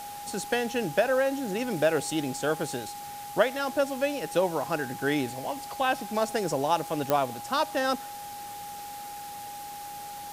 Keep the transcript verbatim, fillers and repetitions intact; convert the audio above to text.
suspension, better engines, and even better seating surfaces. Right now in Pennsylvania, it's over one hundred degrees. And while this classic Mustang is a lot of fun to drive with the top down,